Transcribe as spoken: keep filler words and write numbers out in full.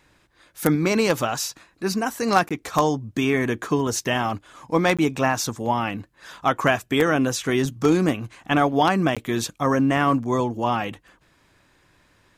For many of us, there's nothing like a cold beer to cool us down, or maybe a glass of wine. Our craft beer industry is booming, and our winemakers are renowned worldwide.